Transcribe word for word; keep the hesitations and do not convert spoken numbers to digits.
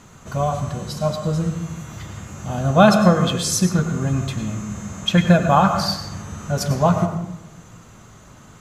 Go off until it stops buzzing. Uh, and the last part is your cyclic ring tuning. Check that box. That's going to lock it.